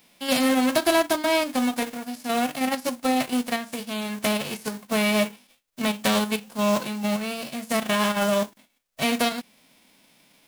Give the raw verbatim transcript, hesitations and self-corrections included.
Y en el momento que la tomé, como que el profesor era súper intransigente y súper metódico y muy encerrado. Entonces,